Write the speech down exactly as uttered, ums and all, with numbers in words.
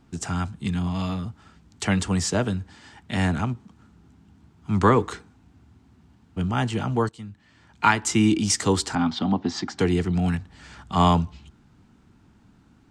the time, you know, uh, turned twenty-seven, and I'm I'm broke. But mind you, I'm working I T East Coast time, so I'm up at six thirty every morning. Um,